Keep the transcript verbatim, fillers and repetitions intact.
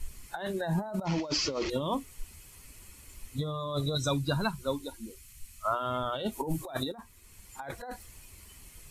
annaha bahwasanya nya nya zaujah lah, zaujah dia. Ha, ya, perempuan dia lah. Atas